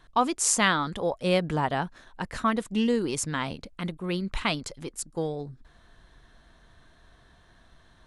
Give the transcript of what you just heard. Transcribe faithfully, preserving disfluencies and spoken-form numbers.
Of its sound or air bladder, a kind of glue is made, and a green paint of its gall.